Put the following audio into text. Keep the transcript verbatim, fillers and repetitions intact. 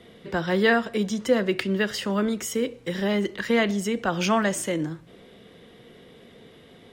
Par ailleurs, édité avec une version remixée ré- réalisée par Jean Lassène.